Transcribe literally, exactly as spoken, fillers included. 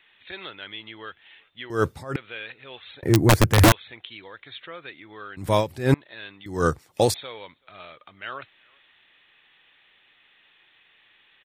Finland. I mean, you were you were part of the Hels- was it the Helsinki Orchestra that you were involved in, and you were also a, a, a marathon.